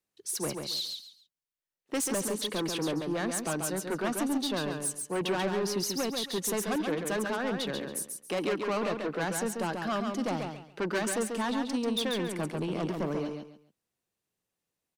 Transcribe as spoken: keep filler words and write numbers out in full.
Switch. This message comes from N P R sponsor Progressive Insurance, where drivers who switch could save hundreds on car insurance. Get your quote at progressive dot com today. Progressive Casualty Insurance Company and Affiliate.